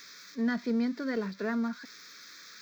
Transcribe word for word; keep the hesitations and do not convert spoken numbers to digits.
Nacimiento de las ramas.